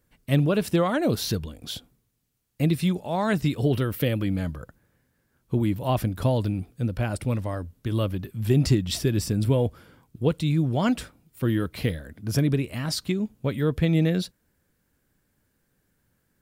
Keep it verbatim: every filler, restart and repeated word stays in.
And what if there are no siblings? And if you are the older family member, who we've often called in, in the past one of our beloved vintage citizens, well, what do you want for your care? Does anybody ask you what your opinion is?